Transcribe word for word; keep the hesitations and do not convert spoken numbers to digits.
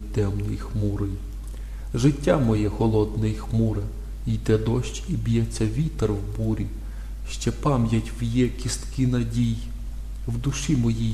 темний, хмурий. Життя моє холодне й хмуре, йде дощ і б'ється вітер в бурі, ще пам'ять в'є кістки надій, в душі моїй